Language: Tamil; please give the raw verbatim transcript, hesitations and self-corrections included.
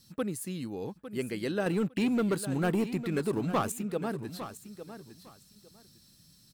கம்பெனி சிஇஓ எங்க எல்லாரையும் டீம் மெம்பர்ஸ் முன்னாடியே திட்டினது ரொம்ப அசிங்கமா இருந்துச்சு.